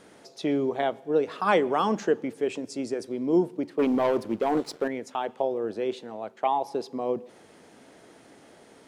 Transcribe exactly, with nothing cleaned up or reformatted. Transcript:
to have really high round-trip efficiencies as we move between modes. We don't experience high polarization in electrolysis mode.